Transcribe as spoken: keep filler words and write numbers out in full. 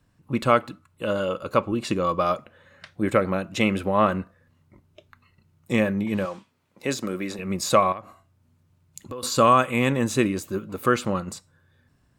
We talked uh, a couple weeks ago about, we were talking about James Wan and, you know, his movies. I mean, Saw, both Saw and Insidious, the, the first ones,